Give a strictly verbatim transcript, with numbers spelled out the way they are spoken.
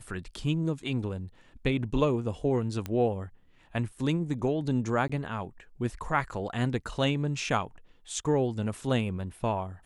Alfred, King of England, bade blow the horns of war, and fling the golden dragon out, with crackle and acclaim and shout, scrolled in a flame and far.